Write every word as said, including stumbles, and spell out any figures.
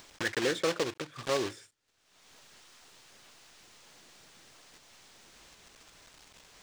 لكن ماليش علاقة بالطبخ خالص.